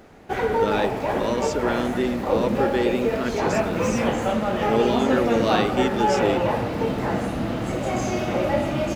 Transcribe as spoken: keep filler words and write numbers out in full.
Thy all-surrounding, all-pervading consciousness, no longer will I heedlessly